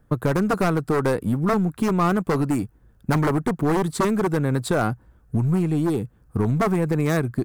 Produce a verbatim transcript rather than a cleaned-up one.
கடந்த காலத்தோட இவ்ளோ முக்கியமான பகுதி நம்மள விட்டு போயிருச்சேங்கிறத நினைச்சா உண்மையிலேயே ரொம்ப வேதனையா இருக்கு.